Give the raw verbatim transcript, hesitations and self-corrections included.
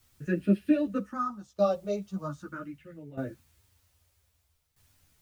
and fulfilled the promise God made to us about eternal life.